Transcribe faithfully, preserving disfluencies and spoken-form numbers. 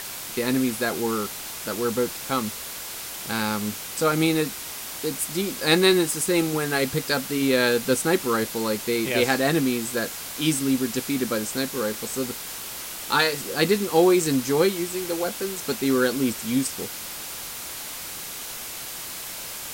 the enemies that were that were about to come. Um, so I mean, it it's deep, and then it's the same when I picked up the uh, the sniper rifle. Like they, yes. they had enemies that easily were defeated by the sniper rifle. So the, I I didn't always enjoy using the weapons, but they were at least useful.